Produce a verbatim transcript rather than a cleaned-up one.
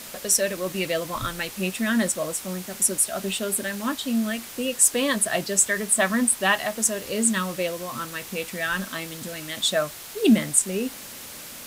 episode. It will be available on my Patreon, as well as full-length episodes to other shows that I'm watching, like The Expanse. I just started Severance. That episode is now available on my Patreon. I'm enjoying that show immensely.